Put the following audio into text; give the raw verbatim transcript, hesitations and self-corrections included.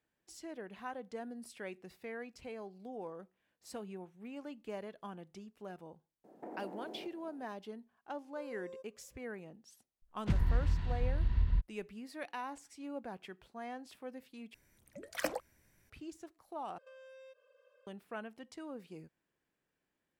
considered how to demonstrate the fairy tale lore so you'll really get it on a deep level. I want you to imagine a layered experience. On the first layer, the abuser asks you about your plans for the future. Piece of cloth in front of the two of you.